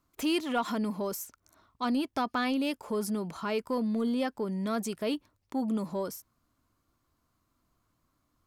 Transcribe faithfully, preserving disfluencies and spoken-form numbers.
स्थिर रहनुहोस् अनि तपाईँले खोज्नुभएको मूल्यको नजिकै पुग्नुहोस्।